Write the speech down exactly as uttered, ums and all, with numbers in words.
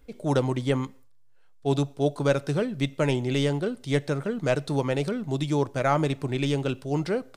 கூட முடியும். பொது போக்குவரத்துகள், விற்பனை நிலையங்கள், தியேட்டர்கள், மருத்துவமனைகள், முதியோர் பராமரிப்பு நிலையங்கள் போன்ற